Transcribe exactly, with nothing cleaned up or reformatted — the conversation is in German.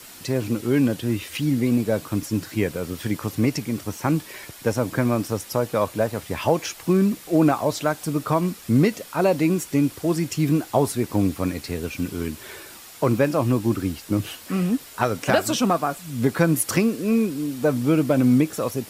ätherischen Ölen natürlich viel weniger konzentriert. Also für die Kosmetik interessant. Deshalb können wir uns das Zeug ja auch gleich auf die Haut sprühen, ohne Ausschlag zu bekommen, mit allerdings den positiven Auswirkungen von ätherischen Ölen. Und wenn es auch nur gut riecht. Ne? Mhm. Also klar, das ist schon mal was. Wir können es trinken. Da würde bei einem Mix aus